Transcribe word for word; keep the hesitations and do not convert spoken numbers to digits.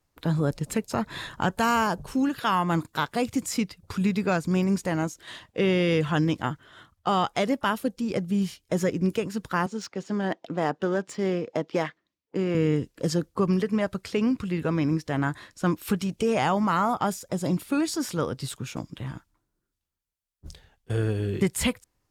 der hedder Detektor, og der kuglegraver man rigtig tit politikers, meningsdanners øh, holdninger. Og er det bare fordi, at vi altså i den gængse presse skal simpelthen være bedre til at ja, øh, altså gå dem lidt mere på klingen, politikere og meningsdannere, som, fordi det er jo meget også altså en følelsesladet diskussion, det her. Øh... Detekt